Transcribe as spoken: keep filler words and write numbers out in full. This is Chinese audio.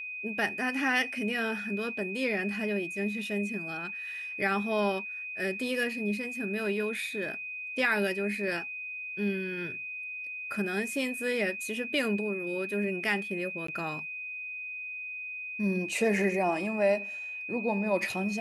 嗯本，但他肯定很多本地人他就已经去申请了，然后呃，第一个是你申请没有优势，第二个就是，嗯，可能薪资也其实并不如就是你干体力活高。嗯，确实是这样，因为如果没有长期